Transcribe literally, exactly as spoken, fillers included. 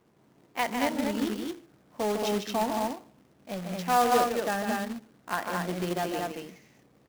Edmund Lee, Ho Chi Chong, and Chao Yok Dan are in the database.